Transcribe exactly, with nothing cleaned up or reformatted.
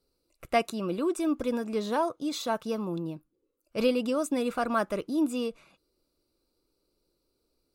К таким людям принадлежал и Шакьямуни, религиозный реформатор Индии